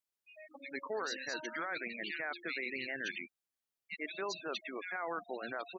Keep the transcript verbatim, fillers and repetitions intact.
The chorus has a driving and captivating energy. It builds up to a powerful and uplifting